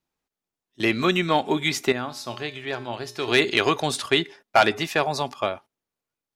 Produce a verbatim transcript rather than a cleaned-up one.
Les monuments augustéens sont régulièrement restaurés et reconstruits par les différents empereurs.